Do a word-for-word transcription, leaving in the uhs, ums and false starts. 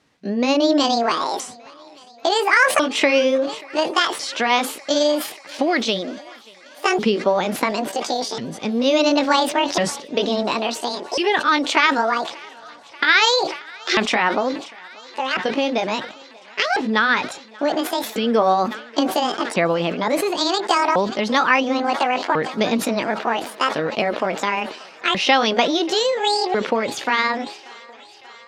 many, many ways. It is also true that that stress is forging some people and some institutions in new and innovative ways we're just beginning to understand. Even on travel, like, I have traveled throughout the pandemic. I have not witnessed a single incident of terrible behavior. Now, this is anecdotal. There's no arguing with the report, the incident reports that the airports are, are showing. But you do read reports from